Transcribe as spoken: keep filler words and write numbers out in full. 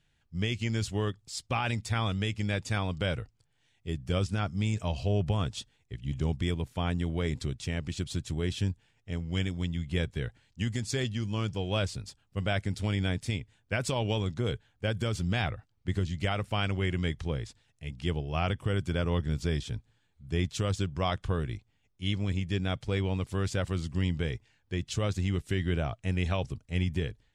making this work, spotting talent, making that talent better. It does not mean a whole bunch if you don't be able to find your way into a championship situation and win it when you get there. You can say you learned the lessons from back in twenty nineteen. That's all well and good. That doesn't matter because you got to find a way to make plays and give a lot of credit to that organization. They trusted Brock Purdy. Even when he did not play well in the first half versus Green Bay, they trusted he would figure it out, and they helped him, and he did.